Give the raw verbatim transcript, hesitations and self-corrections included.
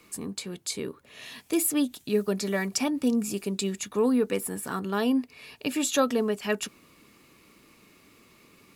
listening to it too. This week you're going to learn ten things you can do to grow your business online. If you're struggling with how to